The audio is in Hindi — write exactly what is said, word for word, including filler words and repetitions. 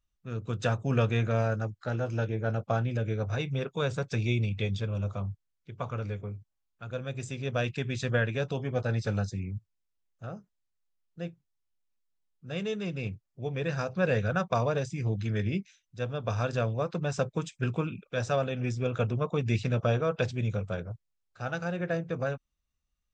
अ, कोई चाकू लगेगा ना, कलर लगेगा ना, पानी लगेगा। भाई मेरे को ऐसा चाहिए ही नहीं टेंशन वाला काम कि पकड़ ले कोई। अगर मैं किसी के बाइक के पीछे बैठ गया तो भी पता नहीं चलना चाहिए। हाँ। नहीं नहीं नहीं नहीं नहीं, वो मेरे हाथ में रहेगा ना, पावर ऐसी होगी मेरी। जब मैं बाहर जाऊंगा तो मैं सब कुछ बिल्कुल पैसा वाला इनविजिबल कर दूंगा, कोई देख ही ना पाएगा और टच भी नहीं कर पाएगा। खाना खाने के टाइम पे भाई।